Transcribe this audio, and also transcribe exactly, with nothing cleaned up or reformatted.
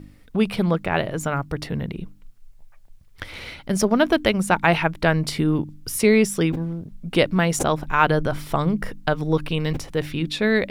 we can look at it as an opportunity. And so one of the things that I have done to seriously get myself out of the funk of looking into the future